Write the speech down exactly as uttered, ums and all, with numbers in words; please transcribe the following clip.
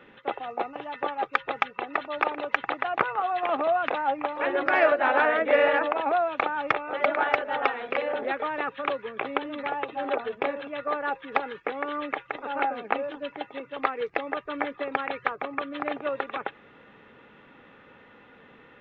Tô falando e agora que tô dizendo boa noite, cidadão. Rua Garrião. É no bairro da Laranjeira. Rua Garrião. É no bairro da Laranjeira. E agora falou bonzinho. E agora pisa no chão. A Laranjeira desse tinha maricomba, também tem maricazomba, me lembrou de baixo.